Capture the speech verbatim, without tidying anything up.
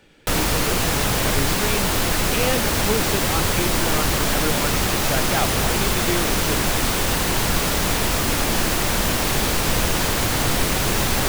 Every stream and posted on Patreon for everyone to check out. All you need to do is just